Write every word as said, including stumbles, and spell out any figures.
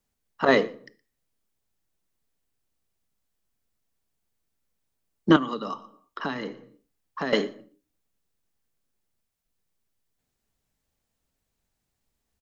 はい。なるほど。はい。はい。